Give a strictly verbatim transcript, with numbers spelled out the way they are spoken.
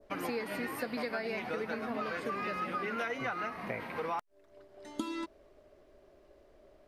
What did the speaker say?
C S C सभी जगह ये एक्टिविटीज़ हम लोग शुरू कर रहे हैं।